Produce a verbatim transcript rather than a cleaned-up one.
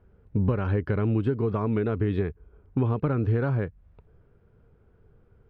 براہ کرم مجھے گودام میں نہ بھیجیں، وہاں پر اندھیرا ہے۔